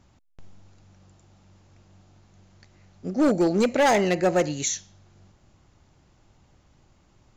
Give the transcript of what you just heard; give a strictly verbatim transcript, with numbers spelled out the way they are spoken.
google неправильно говоришь